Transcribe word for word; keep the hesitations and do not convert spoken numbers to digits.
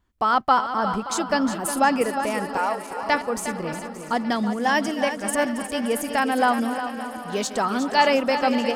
ಪಾಪ ಆ ಭಿಕ್ಷುಕಂಗ್ ಹಸ್ವಾಗಿರತ್ತೆ ಅಂತ ಊಟ ಕೊಡ್ಸಿದ್ರೆ ಅದ್ನ ಮುಲಾಜಿಲ್ದೇ ಕಸದ್ ಬುಟ್ಟಿಗ್ ಎಸಿತಾನಲ್ಲ ಅವ್ನು, ಎಷ್ಟ್ ಅಹಂಕಾರ ಇರ್ಬೇಕ್ ಅವ್ನಿಗೆ.